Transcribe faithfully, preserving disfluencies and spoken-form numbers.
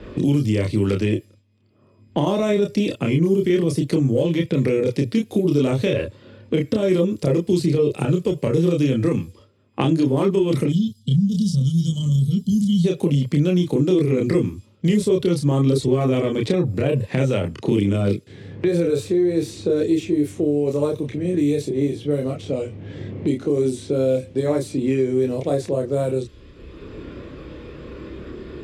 உறுதியாகியுள்ளது. ஆறாயிரத்தி ஐநூறு பேர் வசிக்கும் வால்கெட் என்ற இடத்திற்கு கூடுதலாக எட்டாயிரம் தடுப்பூசிகள் அனுப்பப்படுகிறது என்றும் அங்கு வாழ்பவர்களில் எண்பது சதவீதமானவர்கள் பூர்வீக குடி பின்னணி கொண்டவர்கள் என்றும் நியூ சவுத் வேல்ஸ் மாநில சுகாதார அமைச்சர் பிராட் ஹேசார்ட் கூறினார். Is it a serious uh, issue for the local community? Yes, it is, very much so, because uh, the I C U in a place like that is